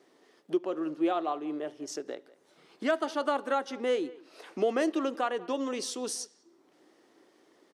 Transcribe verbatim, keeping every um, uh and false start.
după rânduiala lui Melchisedec. Iată așadar, dragii mei, momentul în care Domnul Iisus